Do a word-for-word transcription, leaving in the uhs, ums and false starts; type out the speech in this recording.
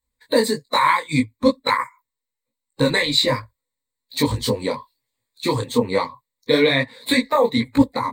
但是打与不打的那一下就很重要，就很重要，对不对？所以到底不打